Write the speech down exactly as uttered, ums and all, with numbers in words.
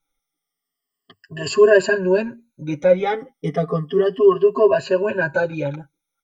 Gezurra esan nuen Getarian eta konturatu orduko bazegoen atarian.